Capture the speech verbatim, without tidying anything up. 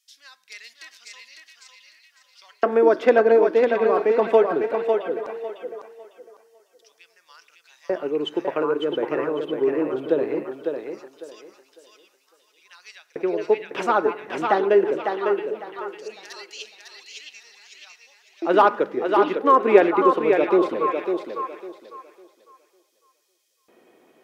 Short में वो अच्छे लग रहे होते हैं, लेकिन वहाँ पे कंफर्ट मिलता है। अगर उसको पकड़ करके हम बैठे रहे और उसमें गोल गोल घूमते रहे घूमते रहे कि उनको फंसा दे, एंटैंगल्ड आजाद करती है। जितना आप रियलिटी को समझ जाते हैं उस लेवल